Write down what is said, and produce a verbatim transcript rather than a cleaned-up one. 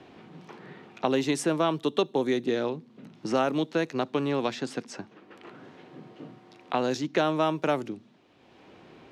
Ale že jsem vám toto pověděl, zármutek naplnil vaše srdce. Ale říkám vám pravdu.